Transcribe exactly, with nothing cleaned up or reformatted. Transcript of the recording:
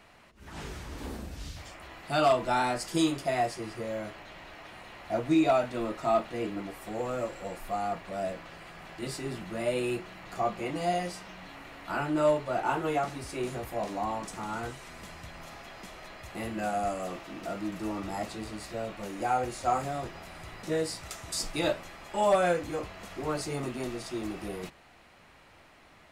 Hello guys, King Cash is here, and we are doing co-op update number four or five, but this is Ray Cardenas. I don't know, but I know y'all been seeing him for a long time, and uh, I've been doing matches and stuff, but y'all already saw him, just skip, or you, you want to see him again, just see him again.